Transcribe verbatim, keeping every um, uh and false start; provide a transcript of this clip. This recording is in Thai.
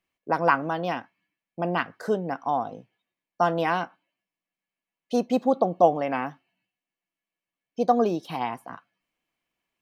หลังๆมาเนี่ยมันหนักขึ้นนะออยตอนเนี้ยพี่พี่พูดตรงๆเลยนะพี่ต้องรีแคสอะ